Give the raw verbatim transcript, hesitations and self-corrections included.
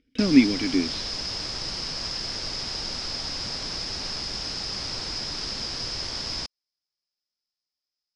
Tell me what it is.